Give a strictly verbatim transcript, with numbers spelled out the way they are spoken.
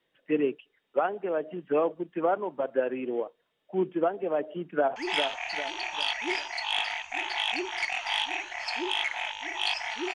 vabereki vange vachiziva kuti vanobhadharirwa kuti vange vachiitira.